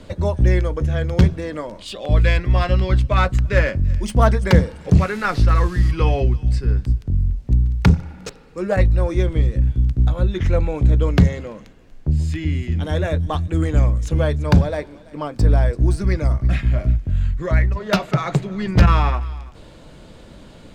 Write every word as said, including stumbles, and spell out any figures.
Go up there, you know, but I know it there now. Sure, then, man, I don't know which part it there. Which part it there? Up at the National Reload. Well, right now, you hear me? I have a little amount I done there, you know. See. And I like back the winner. So right now, I like the man tell I, who's the winner? Right now, you have to ask the winner.